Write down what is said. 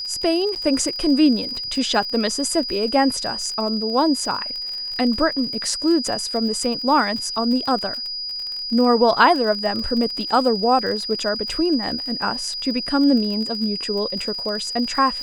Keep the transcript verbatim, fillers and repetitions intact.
Spain thinks it convenient to shut the Mississippi against us on the one side, and Britain excludes us from the Saint Lawrence on the other. Nor will either of them permit the other waters which are between them and us to become the means of mutual intercourse and traffic.